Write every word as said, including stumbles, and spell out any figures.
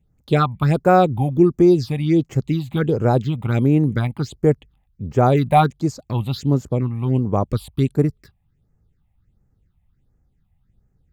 کیٛاہ بہٕ ہٮ۪کا گوٗگٕل پے ذٔریعہٕ چٔھتیٖس گَڑھ راجیہ گرٛامیٖن بیٚنٛکس پٮ۪ٹھ جایداد کِس عوضس منٛز پَنُن لون واپس پے کٔرِتھ؟